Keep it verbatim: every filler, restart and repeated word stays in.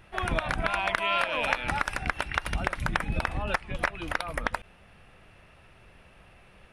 Tak jest! Ale pierdolił bramę.